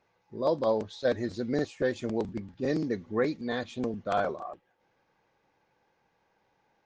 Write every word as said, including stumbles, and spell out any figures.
Lobo said his administration will begin the Great National Dialogue.